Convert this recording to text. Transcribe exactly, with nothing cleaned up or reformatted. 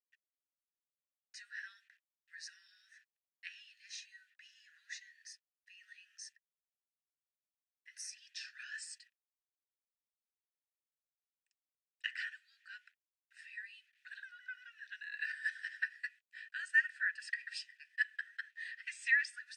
To help resolve A, an issue, B, emotions, feelings, and C, trust. I kind of woke up very... How's that for a description? I seriously was